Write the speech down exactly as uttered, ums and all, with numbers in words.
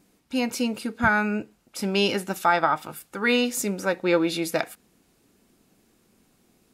Pantene coupon to me is the five off of three. Seems like we always use that.